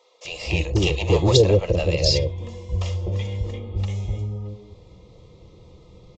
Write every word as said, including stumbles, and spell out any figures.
fingir que vive vuestras verdades.